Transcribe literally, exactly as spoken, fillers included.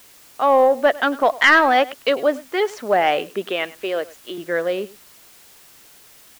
"Oh, but Uncle Alec, it was this way," began Felix eagerly.